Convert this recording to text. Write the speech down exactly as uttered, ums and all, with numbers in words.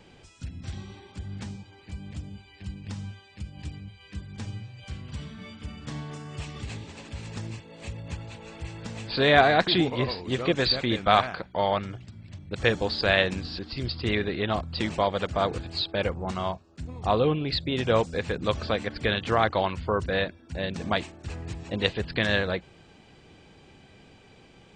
So yeah, actually, Whoa, you've, you've given us feedback on the Purple Sands. It seems to you that you're not too bothered about if it's sped up or not. I'll only speed it up if it looks like it's gonna drag on for a bit, and it might, and if it's gonna like